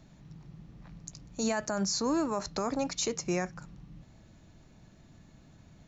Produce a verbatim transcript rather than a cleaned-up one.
я танцую во вторник в четверг